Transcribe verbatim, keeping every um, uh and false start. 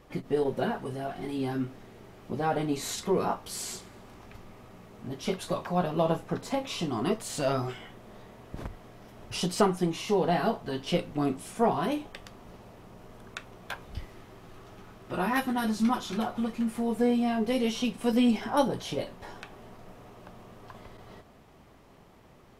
could build that without any um, without any screw-ups. And the chip's got quite a lot of protection on it, so should something short out, the chip won't fry. But I haven't had as much luck looking for the um, data sheet for the other chip.